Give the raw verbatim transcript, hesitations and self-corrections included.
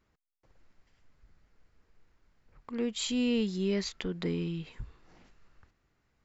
включи естудей